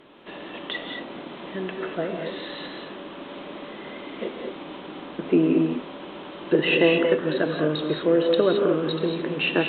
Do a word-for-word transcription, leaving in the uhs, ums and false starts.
and place the, the shank that was uppermost before is still uppermost, and you can check